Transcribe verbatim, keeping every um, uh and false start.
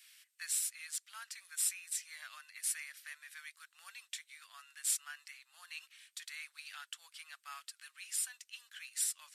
This is Planting the Seeds here on S A F M. A very good morning to you on this Monday morning. Today we are talking about the recent increase of